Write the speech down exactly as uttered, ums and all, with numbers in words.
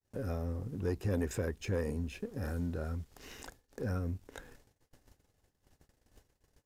uh, they can effect change. And um, um,